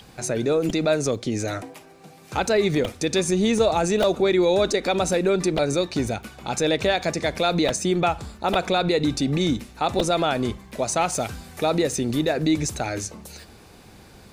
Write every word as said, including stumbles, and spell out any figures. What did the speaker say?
Saidonti Banzokiza. Hata hivyo, tetesi hizo hazina ukweli wowote kama Saidonti Banzokiza ataelekea katika klabu ya Simba ama klabu ya D T B hapo zamani. Kwa sasa klabu ya Singida Big Stars.